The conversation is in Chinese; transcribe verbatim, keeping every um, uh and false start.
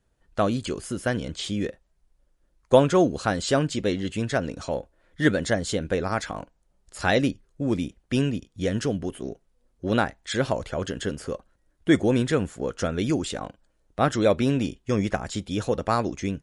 到一九四三年七月，广州、武汉相继被日军占领后，日本战线被拉长，财力、物力、兵力严重不足，无奈只好调整政策，对国民政府转为诱降，把主要兵力用于打击敌后的八路军，